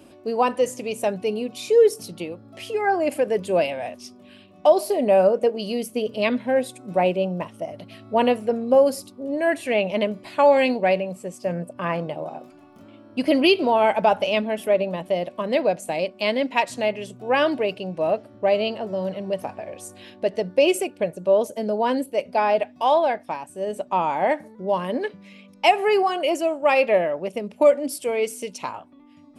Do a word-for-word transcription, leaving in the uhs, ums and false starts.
We want this to be something you choose to do purely for the joy of it. Also know that we use the Amherst writing method, one of the most nurturing and empowering writing systems I know of. You can read more about the Amherst writing method on their website and in Pat Schneider's groundbreaking book, Writing Alone and with Others. But the basic principles and the ones that guide all our classes are, one, everyone is a writer with important stories to tell.